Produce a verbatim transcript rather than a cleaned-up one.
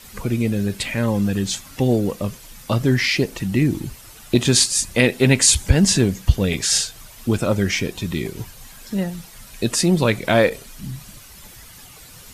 putting it in a town that is full of other shit to do. It's just an expensive place with other shit to do. Yeah. It seems like I...